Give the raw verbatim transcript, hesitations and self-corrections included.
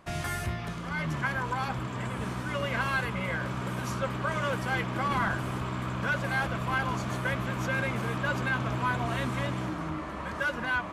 Ride's kind of rough and it is really hot in here. But this is a prototype car. It doesn't have the final suspension settings and it doesn't have the final engine. It doesn't have